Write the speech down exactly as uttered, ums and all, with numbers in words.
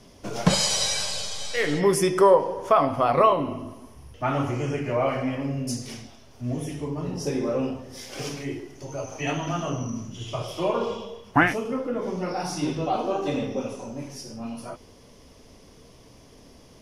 El músico fanfarrón. Mano, fíjese que va a venir un músico, mano, en serio, varón. Creo que toca piano, mano, el pastor. Yo creo que lo contrata. Ah, sí, el pastor tiene buenos conexiones, hermano.